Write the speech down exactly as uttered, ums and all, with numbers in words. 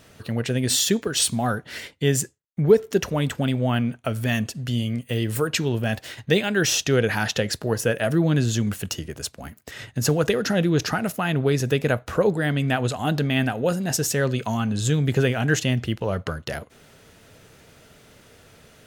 working, which I think is super smart, is with the twenty twenty-one event being a virtual event, they understood at Hashtag Sports that everyone is Zoom fatigue at this point. And so what they were trying to do was trying to find ways that they could have programming that was on demand that wasn't necessarily on Zoom, because they understand people are burnt out.